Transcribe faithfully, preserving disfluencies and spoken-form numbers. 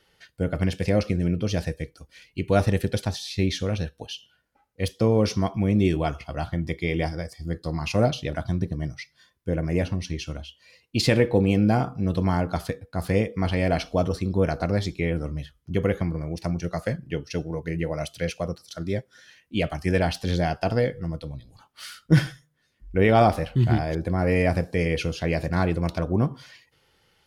Pero el café en especial a los quince minutos ya hace efecto. Y puede hacer efecto hasta seis horas después. Esto es muy individual. Habrá gente que le hace efecto más horas y habrá gente que menos. Pero la media son seis horas. Y se recomienda no tomar café, café más allá de las cuatro o cinco de la tarde si quieres dormir. Yo, por ejemplo, me gusta mucho el café. Yo seguro que llego a las tres, cuatro tazas al día. Y a partir de las tres de la tarde no me tomo ninguno. Lo he llegado a hacer. Uh-huh. O sea, el tema de hacerte eso, salir a cenar y tomarte alguno.